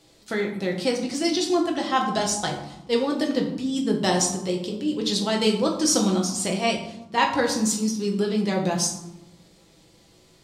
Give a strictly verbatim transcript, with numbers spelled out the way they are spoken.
for their kids because they just want them to have the best life. They want them to be the best that they can be, which is why they look to someone else and say, hey, that person seems to be living their best